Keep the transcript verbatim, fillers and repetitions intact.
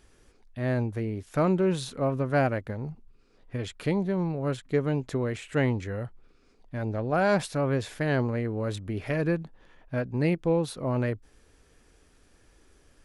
and the thunders of the Vatican, his kingdom was given to a stranger, and the last of his family was beheaded at Naples on a